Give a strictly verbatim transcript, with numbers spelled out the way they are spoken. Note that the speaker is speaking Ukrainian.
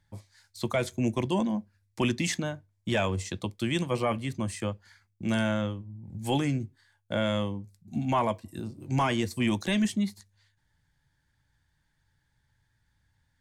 Сокальському кордону політичне явище. Тобто він вважав дійсно, що е, Волинь е, мала, має свою окремішність,